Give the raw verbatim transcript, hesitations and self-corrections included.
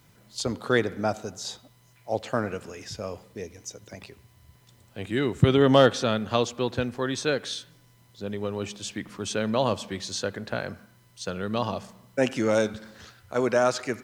some creative methods alternatively. So be against it. Thank you. Thank you. Further remarks on House Bill ten forty-six? Does anyone wish to speak before Senator Melhoff speaks a second time? Senator Melhoff. Thank you. I'd, I would ask if